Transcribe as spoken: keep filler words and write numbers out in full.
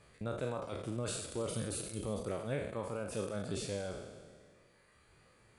na temat aktywności społecznej osób niepełnosprawnych. Konferencja odbędzie się